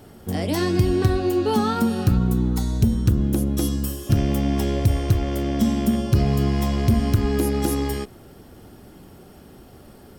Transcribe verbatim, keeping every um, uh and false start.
Rany mambo,